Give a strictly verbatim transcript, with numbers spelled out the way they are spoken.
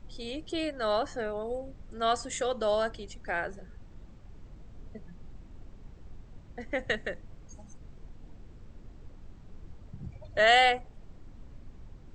Kiki, nossa, é o nosso xodó aqui de casa. É,